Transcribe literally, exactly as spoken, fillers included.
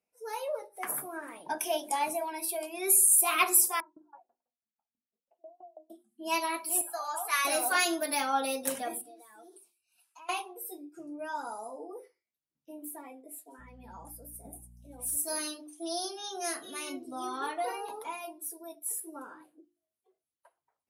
play with the slime. Okay, guys, I want to show you the satisfying part. Yeah, that's it's so satisfying, but I already dumped it out. Eggs grow inside the slime. It also says. It also so says, I'm cleaning up my bottle. Eggs with slime.